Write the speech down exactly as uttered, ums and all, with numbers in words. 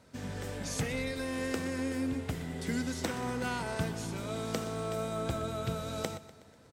Sailing to the starlight sun.